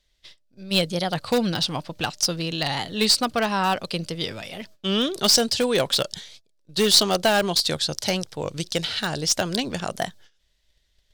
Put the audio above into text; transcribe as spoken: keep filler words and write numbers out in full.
medieredaktioner som var på plats och ville lyssna på det här och intervjua er. Mm, och sen tror jag också, du som var där måste ju också ha tänkt på vilken härlig stämning vi hade.